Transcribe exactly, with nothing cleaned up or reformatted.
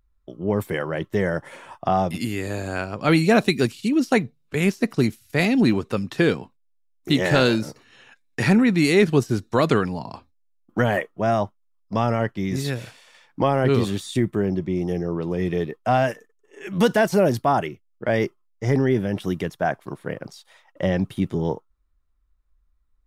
warfare right there. Um, yeah. I mean, you got to think like he was like basically family with them too, because yeah. Henry the Eighth was his brother-in-law. Right. Well, monarchies, yeah. monarchies Ugh. are super into being interrelated. Uh, but that's not his body, right? Henry eventually gets back from France, and people